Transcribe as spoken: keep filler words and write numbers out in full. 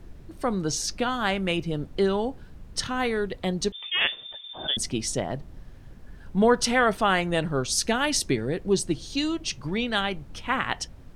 from the sky made him ill, tired, and depressed, he said. More terrifying than her sky spirit was the huge green-eyed cat